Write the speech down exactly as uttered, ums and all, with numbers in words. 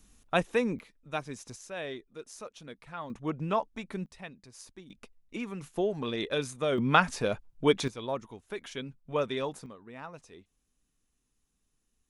I think, that is to say, that such an account would not be content to speak, even formally, as though matter, which is a logical fiction, were the ultimate reality.